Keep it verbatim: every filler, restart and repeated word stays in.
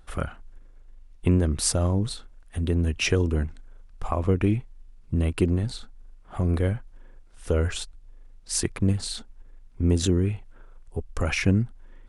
in themselves and in their children poverty, nakedness, hunger, thirst, sickness, misery, oppression,